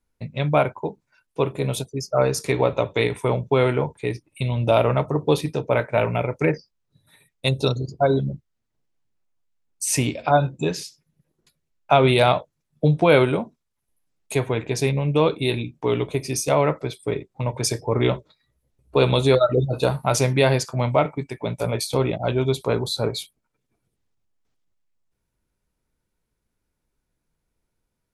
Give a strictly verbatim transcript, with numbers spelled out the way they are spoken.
en barco, porque no sé si sabes que Guatapé fue un pueblo que inundaron a propósito para crear una represa. Entonces, hay, sí, antes había un pueblo que fue el que se inundó y el pueblo que existe ahora, pues fue uno que se corrió. Podemos llevarlos allá. Hacen viajes como en barco y te cuentan la historia. A ellos les puede gustar eso.